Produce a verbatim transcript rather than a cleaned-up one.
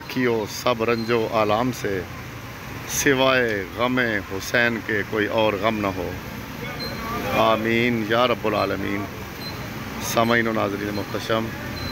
कियो सब रंजो आलाम से, सिवाय गमे हुसैन के कोई और गम न हो। आमीन या रब्बुल आलमीन। सामईन व नाज़रीन मुहतरम,